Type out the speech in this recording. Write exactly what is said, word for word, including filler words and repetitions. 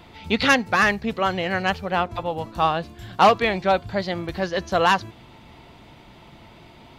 You can't ban people on the internet without probable cause. I hope you enjoyed Prison because it's the last